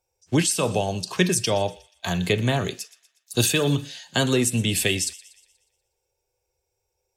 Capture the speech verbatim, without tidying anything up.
which saw Bond quit his job and get married. The film and Lazenby faced